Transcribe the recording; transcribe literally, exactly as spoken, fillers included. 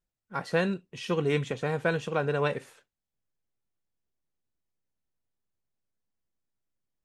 عشان الشغل يمشي، عشان احنا فعلا الشغل عندنا واقف.